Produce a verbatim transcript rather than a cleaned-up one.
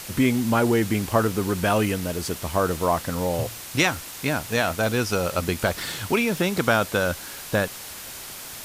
being my way of being part of the rebellion that is at the heart of rock and roll. Yeah, yeah, yeah. That is a, a big fact. What do you think about the that